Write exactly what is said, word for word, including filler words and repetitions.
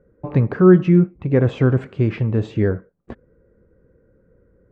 helped encourage you to get a certification this year.